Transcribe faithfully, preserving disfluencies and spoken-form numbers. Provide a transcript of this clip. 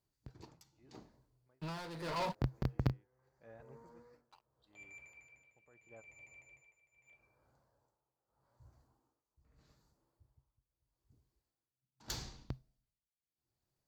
disso, mas não é legal. De, é, nunca gostei de compartilhar.